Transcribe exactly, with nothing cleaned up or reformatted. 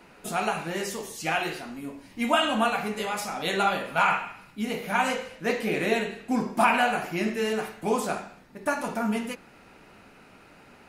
Usar las redes sociales, amigos. Igual nomás la gente va a saber la verdad y dejar de, de querer culparle a la gente de las cosas. Está totalmente